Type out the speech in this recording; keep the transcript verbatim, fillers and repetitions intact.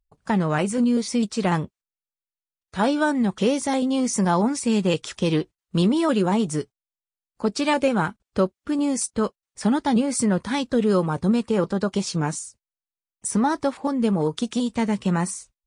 国家のワイズニュース一覧。台湾の経済ニュースが音声で聞ける、耳よりワイズ。こちらではトップニュースとその他ニュースのタイトルをまとめてお届けします。スマートフォンでもお聞きいただけます。